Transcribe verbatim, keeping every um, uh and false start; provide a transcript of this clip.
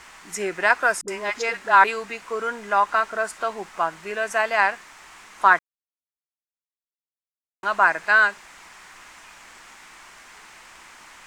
zebra क्रॉसिंगाचेर गाडी उबी करून लोकांक रस्तो हुंपपाक दिलो जाल्यार फाटल्यान भारतांत